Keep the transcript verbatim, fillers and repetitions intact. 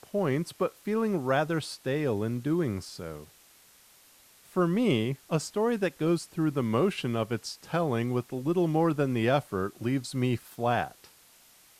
points, but feeling rather stale in doing so. For me, a story that goes through the motion of its telling with little more than the effort leaves me flat.